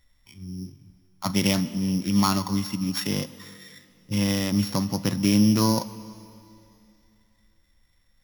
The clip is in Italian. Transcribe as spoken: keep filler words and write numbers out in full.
mhmm, avere, mhmm, in mano, come si dice, ehm, mi sto un po' perdendo.